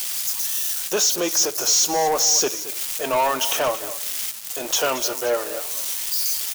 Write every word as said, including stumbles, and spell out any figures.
This makes it the smallest city in Orange County in terms of area.